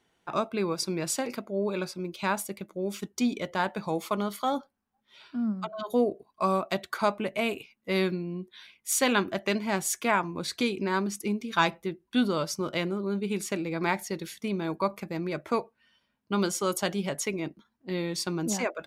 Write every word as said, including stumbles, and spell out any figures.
oplever, som jeg selv kan bruge, eller som min kæreste kan bruge, fordi at der er et behov for noget fred, mm. og noget ro, og at koble af, øhm, selvom at den her skærm måske nærmest indirekte byder os noget andet, uden vi helt selv lægger mærke til det, fordi man jo godt kan være mere på, når man sidder og tager de her ting ind, øh, som man ja. ser på